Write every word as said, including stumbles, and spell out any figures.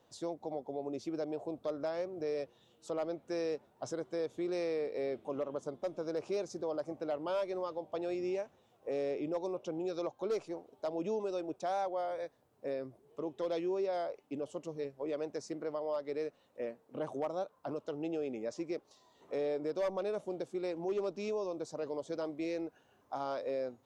Como, como municipio también junto al D A E M de solamente hacer este desfile eh, con los representantes del ejército, con la gente de la Armada que nos acompañó hoy día eh, y no con nuestros niños de los colegios. Está muy húmedo, hay mucha agua, eh, eh, producto de la lluvia y nosotros eh, obviamente siempre vamos a querer eh, resguardar a nuestros niños y niñas. Así que eh, de todas maneras fue un desfile muy emotivo donde se reconoció también a eh,